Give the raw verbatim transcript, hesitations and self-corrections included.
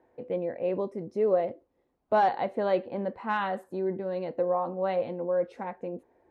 then you're able to do it. But I feel like in the past you were doing it the wrong way and we're attracting